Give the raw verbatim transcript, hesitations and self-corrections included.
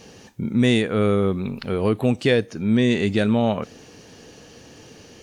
mais euh, Reconquête, mais également